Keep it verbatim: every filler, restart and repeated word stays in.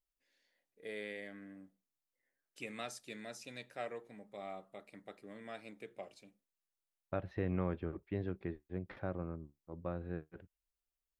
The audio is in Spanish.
Em, ¿quién más? ¿Quién más tiene carro como para pa que empaquemos más gente, parce? Parce, no, yo pienso que eso en carro no, no va a ser.